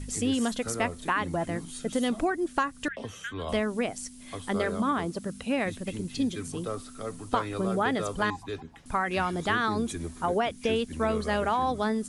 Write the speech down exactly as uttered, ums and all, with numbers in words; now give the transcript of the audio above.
sea must expect bad weather. It's an important factor in their risk, and their minds are prepared for the contingency. But when one is planning a party on the Downs, a wet day throws out all one's